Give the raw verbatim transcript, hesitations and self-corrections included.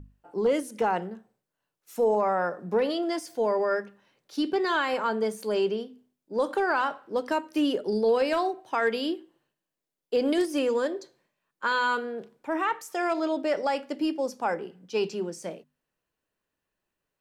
Liz Gunn for bringing this forward. Keep an eye on this lady. Look her up. Look up the Loyal Party in New Zealand. Um, perhaps they're a little bit like the People's Party, J T was saying.